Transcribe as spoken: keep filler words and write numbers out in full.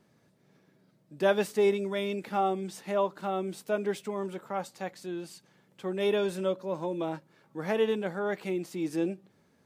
Devastating rain comes, hail comes, thunderstorms across Texas, tornadoes in Oklahoma. We're headed into hurricane season.